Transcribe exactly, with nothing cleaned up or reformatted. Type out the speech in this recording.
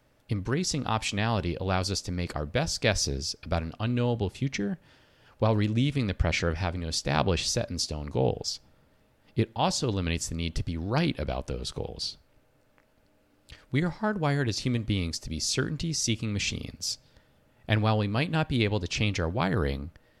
Embracing optionality allows us to make our best guesses about an unknowable future while relieving the pressure of having to establish set-in-stone goals. It also eliminates the need to be right about those goals. We are hardwired as human beings to be certainty-seeking machines, and while we might not be able to change our wiring,